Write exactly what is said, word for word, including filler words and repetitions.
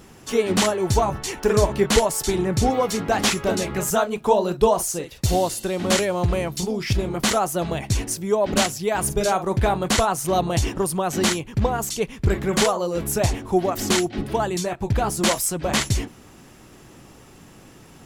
Кей малював три роки поспіль, не було віддачі та не казав ніколи досить. Гострими римами, влучними фразами свій образ я збирав руками пазлами. Розмазані маски прикривали лице, ховався у підвалі, не показував себе.